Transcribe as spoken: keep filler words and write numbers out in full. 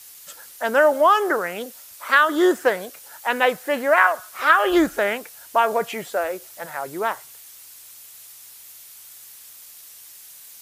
And they're wondering how you think, and they figure out how you think by what you say and how you act.